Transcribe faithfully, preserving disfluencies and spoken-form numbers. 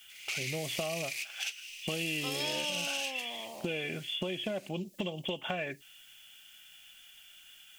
腿弄伤了，所以、哦、对，所以现在不不能做太